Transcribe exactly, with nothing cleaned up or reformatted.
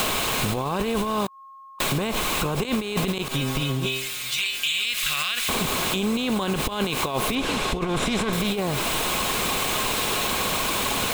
वाह रे वाह, मैं कदे मेद नहीं की थी जे ए थार इन्नी मनभानी कॉफी परोसी सकती है।